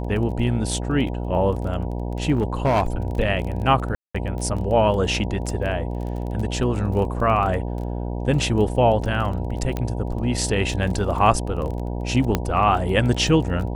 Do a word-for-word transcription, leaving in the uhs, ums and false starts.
They will be in the street, all of them. She will cough and beg and knock her head against some wall as she did today, and the children will cry. Then she will fall down, be taken to the police station and to the hospital. She will die, and the children,